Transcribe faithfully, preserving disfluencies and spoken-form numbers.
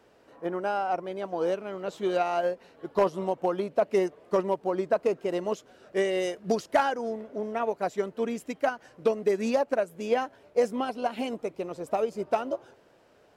en una Armenia moderna, en una ciudad cosmopolita que, cosmopolita que queremos eh, buscar un, una vocación turística donde día tras día es más la gente que nos está visitando.